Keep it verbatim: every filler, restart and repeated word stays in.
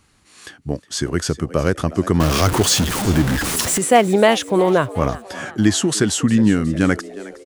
Bon, c'est vrai que ça peut paraître un peu comme un raccourci au début. C'est ça l'image qu'on en a. Voilà. Les sources, elles soulignent bien